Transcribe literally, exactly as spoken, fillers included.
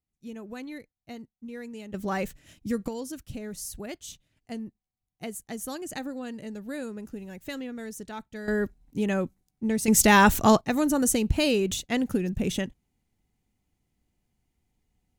you know, when you're and nearing the end of life, your goals of care switch. And as as long as everyone in the room, including like family members, the doctor, you know, nursing staff, all everyone's on the same page, and including the patient,